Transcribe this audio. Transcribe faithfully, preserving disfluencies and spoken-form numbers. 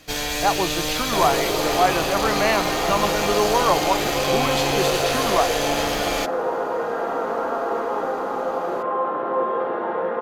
That was the true light, the light of every man that cometh into the world. What, who is, is the true light?